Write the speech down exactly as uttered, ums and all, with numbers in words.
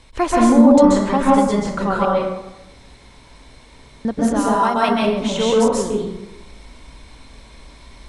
Press more to the President of the College. The Bazaar by making a short speech.